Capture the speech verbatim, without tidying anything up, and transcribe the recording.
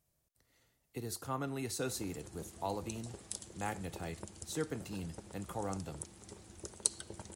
It is commonly associated with olivine, magnetite, serpentine, and corundum.